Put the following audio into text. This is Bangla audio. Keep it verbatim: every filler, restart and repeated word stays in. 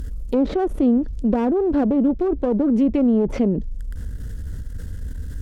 এশা সিং দারুণভাবে রূপোর পদক জিতে নিয়েছেন।